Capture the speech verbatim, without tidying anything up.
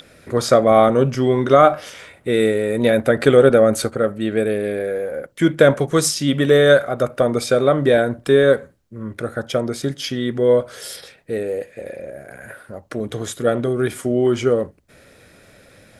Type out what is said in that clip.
po' savano, giungla e niente, anche loro devono sopravvivere più tempo possibile adattandosi all'ambiente, mh, procacciandosi il cibo e, e, appunto costruendo un rifugio.